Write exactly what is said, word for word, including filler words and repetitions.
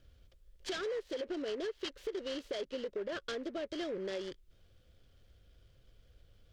చాలా సులభమైన fixed wheel సైకిళ్లు కూడా అందుబాటులో ఉన్నాయి.